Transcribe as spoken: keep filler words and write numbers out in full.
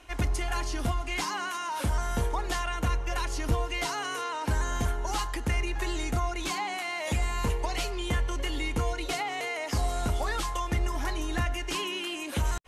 ਪਿੱਛੇ ਰਸ਼ ਹੋ ਗਿਆ ਉਹ ਨਾਰਾਂ ਦਾ ਕਰਸ਼ ਹੋ ਗਿਆ ਉਹ ਅੱਖ ਤੇਰੀ ਬਿੱਲੀ ਗੋਰੀਏ ਉਹ ਰਹਿਨੀਆਂ ਤੂੰ ਦਿੱਲੀ ਗੋਰੀਏ ਓਏ ਉੱਤੋਂ ਮੈਨੂੰ ਹਨੀ ਲੱਗਦੀ